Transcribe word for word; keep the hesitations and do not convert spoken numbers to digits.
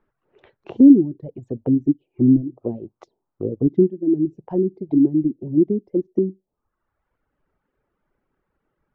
Clean water is a basic human right. We are written to the municipality demanding immediate testing